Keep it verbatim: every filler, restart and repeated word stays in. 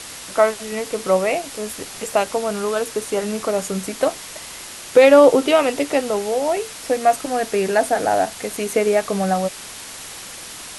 Carl junior que probé, entonces está como en un lugar especial en mi corazoncito. Pero últimamente cuando voy, soy más como de pedir la salada, que sí sería como la buena.